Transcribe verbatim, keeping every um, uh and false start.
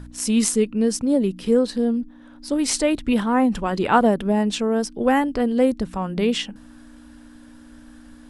Seasickness nearly killed him, so he stayed behind while the other adventurers went and laid the foundation.